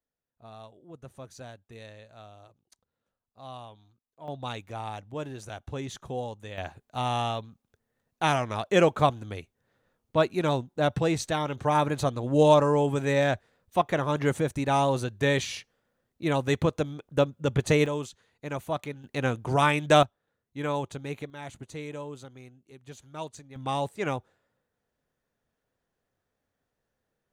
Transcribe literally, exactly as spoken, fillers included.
Uh, what the fuck's that? The uh, um, oh my god, what is that place called there? Um, I don't know. It'll come to me. But you know that place down in Providence on the water over there, fucking one hundred fifty dollars a dish. You know they put the the the potatoes in a fucking in a grinder, you know, to make it mashed potatoes. I mean, it just melts in your mouth, you know.